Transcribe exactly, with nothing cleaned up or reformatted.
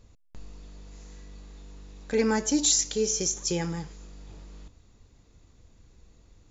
климатические системы